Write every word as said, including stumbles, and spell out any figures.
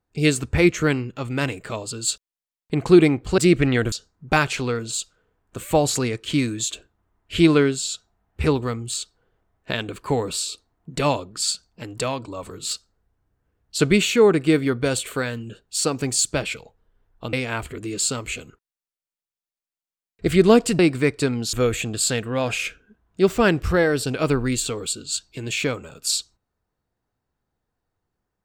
He is the patron of many causes, including deep in your bachelors, the falsely accused, healers, pilgrims, and of course, dogs and dog lovers. So be sure to give your best friend something special on the day after the Assumption. If you'd like to take victims' devotion to Saint Roch, you'll find prayers and other resources in the show notes.